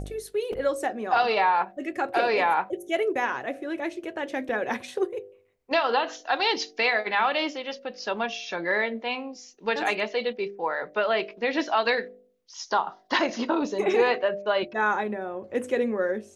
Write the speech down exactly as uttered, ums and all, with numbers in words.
too sweet, it'll set me off. Oh yeah. Like a cupcake. Oh yeah. It's, it's getting bad. I feel like I should get that checked out actually. No, that's, I mean, it's fair. Nowadays they just put so much sugar in things, which that's... I guess they did before, but like there's just other stuff that goes into it that's like, yeah, I know. It's getting worse.